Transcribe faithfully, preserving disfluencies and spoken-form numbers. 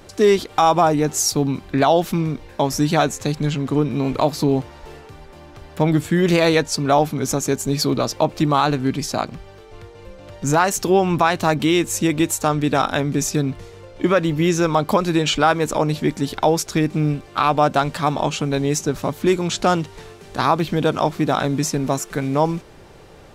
ich aber jetzt zum Laufen aus sicherheitstechnischen Gründen und auch so vom Gefühl her jetzt zum Laufen ist das jetzt nicht so das Optimale, würde ich sagen. Sei es drum, weiter geht's. Hier geht's dann wieder ein bisschen über die Wiese. Man konnte den Schleim jetzt auch nicht wirklich austreten, aber dann kam auch schon der nächste Verpflegungsstand. Da habe ich mir dann auch wieder ein bisschen was genommen.